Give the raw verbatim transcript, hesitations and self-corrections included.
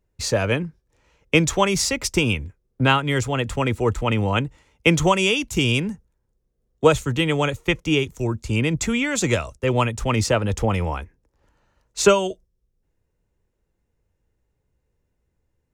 seven. In twenty sixteen, Mountaineers won at twenty-four twenty-one. In twenty eighteen, West Virginia won at fifty-eight fourteen. And two years ago, they won at twenty-seven to twenty-one. So